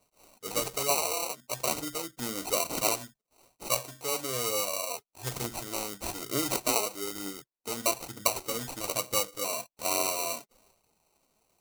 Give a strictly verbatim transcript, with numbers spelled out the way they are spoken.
Eu já tô lá, tá fazendo doidinho já, sabe? Tá ficando representante, sabe? Ele tem batido bastante na batata.